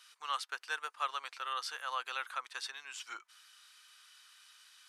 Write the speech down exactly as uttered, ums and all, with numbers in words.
Münasibətlər və Parlamentlərarası Əlaqələr Komitəsinin üzvü.